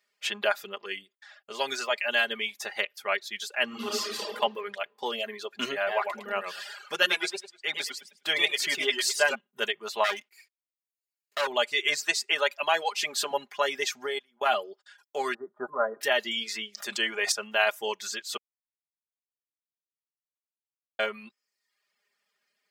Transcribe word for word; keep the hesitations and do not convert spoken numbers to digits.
indefinitely, as long as there's like an enemy to hit, right? So you just endlessly sort of comboing, like pulling enemies up into mm-hmm. the air, whacking them around. But then it was it was doing it to the extent that it was like, oh, like is this like am I watching someone play this really well, or is it just right. dead easy to do this, and therefore does it sort of, um